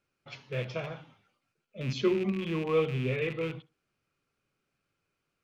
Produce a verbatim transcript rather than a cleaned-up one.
better, and soon you will be able